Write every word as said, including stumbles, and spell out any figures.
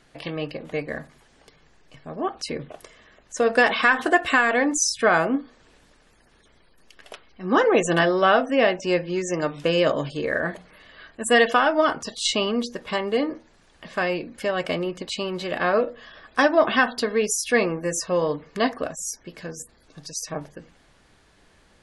I can make it bigger if I want to. So I've got half of the pattern strung. And one reason I love the idea of using a bail here is that if I want to change the pendant, if I feel like I need to change it out, I won't have to restring this whole necklace because I just have the